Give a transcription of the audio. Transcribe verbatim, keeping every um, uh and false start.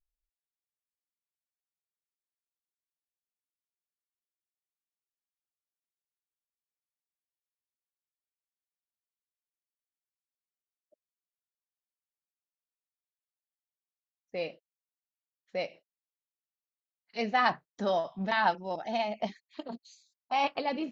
Sì, sì. Esatto, bravo. È, è la